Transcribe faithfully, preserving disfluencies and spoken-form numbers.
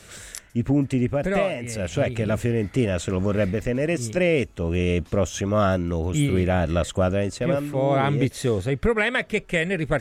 i punti di partenza, però, cioè eh, che la Fiorentina se lo vorrebbe tenere stretto, che il prossimo anno costruirà i, la squadra insieme a lui, ambiziosa. Il problema è che Kenny ripartirà